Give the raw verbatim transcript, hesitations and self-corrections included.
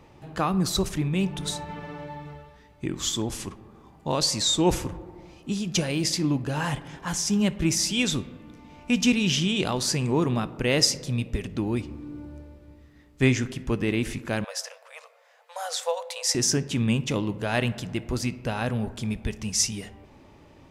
calme os sofrimentos. Eu sofro, ó oh, se sofro, ide a esse lugar, assim é preciso, e dirigi ao Senhor uma prece que me perdoe. Vejo que poderei ficar mais tranquilo, mas volto incessantemente ao lugar em que depositaram o que me pertencia.